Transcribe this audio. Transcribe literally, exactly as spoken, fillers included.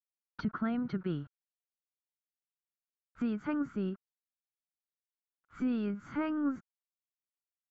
To claim to be. 自稱是。自稱